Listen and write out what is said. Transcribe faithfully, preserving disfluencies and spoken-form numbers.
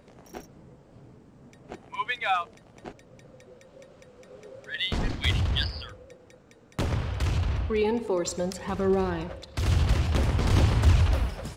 Moving out. Ready and waiting. Yes, sir. Reinforcements have arrived.